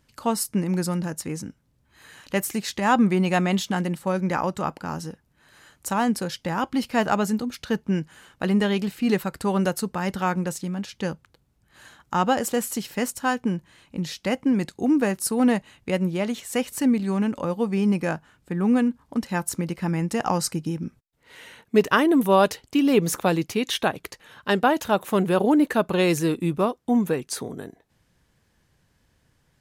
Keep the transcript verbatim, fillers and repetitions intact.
Kosten im Gesundheitswesen. Letztlich sterben weniger Menschen an den Folgen der Autoabgase. Zahlen zur Sterblichkeit aber sind umstritten, weil in der Regel viele Faktoren dazu beitragen, dass jemand stirbt. Aber es lässt sich festhalten, in Städten mit Umweltzone werden jährlich sechzehn Millionen Euro weniger für Lungen- und Herzmedikamente ausgegeben. Mit einem Wort, die Lebensqualität steigt. Ein Beitrag von Veronika Bräse über Umweltzonen.